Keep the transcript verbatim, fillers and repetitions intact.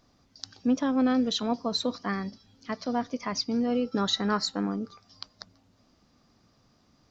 می توانند به شما پاسخ دهند، حتی وقتی تصمیم دارید ناشناس بمانید.